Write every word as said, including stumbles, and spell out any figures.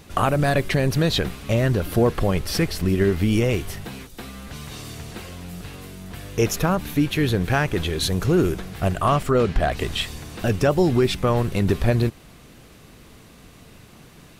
automatic transmission, and a four point six liter V eight. Its top features and packages include an off-road package, a double wishbone independent